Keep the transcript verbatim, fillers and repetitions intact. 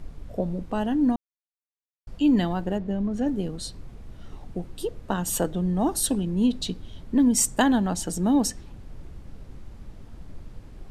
como para nós e não agradamos a Deus. O que passa do nosso limite não está nas nossas mãos